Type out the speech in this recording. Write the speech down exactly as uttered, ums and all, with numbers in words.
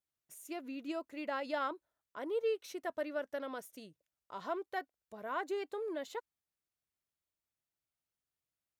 अस्य वीडियोक्रीडायां अनिरीक्षितपरिवर्तनम् अस्ति। अहं तत् पराजेतुं न शक्नोमि।